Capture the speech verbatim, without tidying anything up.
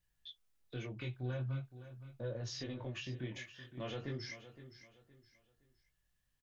Ou seja, o que é que leva a, a serem como constituídos? Nós já temos